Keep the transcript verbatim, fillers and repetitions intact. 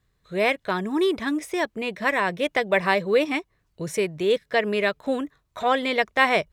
गैर कानूनी ढंग से अपने घर आगे तक बढ़ाए हुए हैं, उसे देख कर मेरा ख़ून खौलने लगता है।